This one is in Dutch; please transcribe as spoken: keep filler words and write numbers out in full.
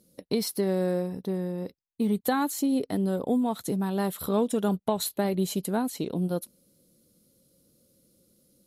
is de, de irritatie en de onmacht in mijn lijf groter dan past bij die situatie. Omdat